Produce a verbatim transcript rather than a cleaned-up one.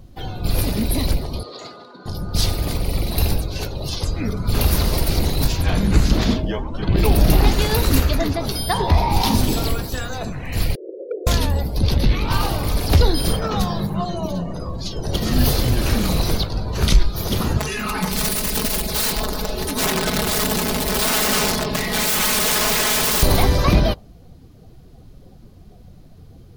역경으로 아주 느껴본 적 있어?